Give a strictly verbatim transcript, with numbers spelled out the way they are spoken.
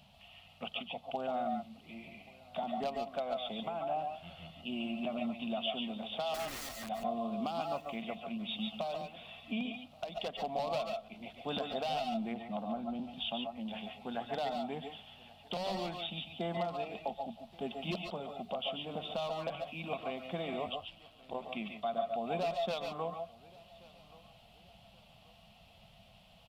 los chicos puedan eh, cambiarlos cada semana, y la ventilación de las aulas, el lavado de manos, que es lo principal, y hay que acomodar en escuelas grandes, normalmente son en las escuelas grandes, todo el sistema de, de tiempo de ocupación de las aulas y los recreos, porque para poder hacerlo